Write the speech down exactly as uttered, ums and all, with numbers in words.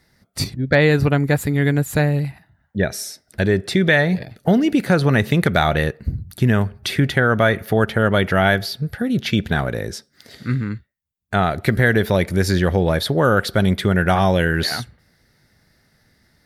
Tubei is what I'm guessing you're going to say. Yes, I did Tubei, okay. Only because when I think about it, you know, two terabyte, four terabyte drives, pretty cheap nowadays. Mm-hmm. Uh, compared to if like this is your whole life's work, spending two hundred dollars. Yeah.